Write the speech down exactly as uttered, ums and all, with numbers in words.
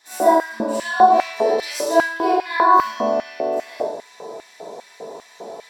self-control, just looking out.